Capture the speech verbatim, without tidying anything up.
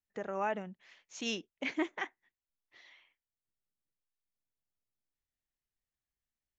Te robaron. Sí,